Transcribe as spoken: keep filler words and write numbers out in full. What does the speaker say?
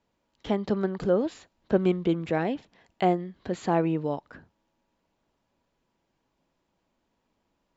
Cantonment Close, Pemimpin Drive, and Pesari Walk.